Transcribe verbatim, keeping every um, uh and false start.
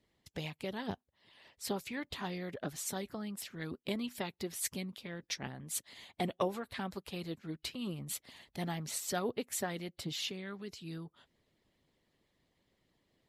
back it up. So if you're tired of cycling through ineffective skincare trends and overcomplicated routines, then I'm so excited to share with you